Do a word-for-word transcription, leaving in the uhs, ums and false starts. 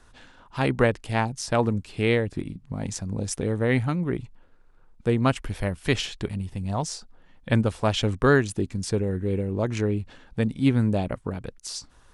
High-bred cats seldom care to eat mice unless they are very hungry. They much prefer fish to anything else, and the flesh of birds they consider a greater luxury than even that of rabbits.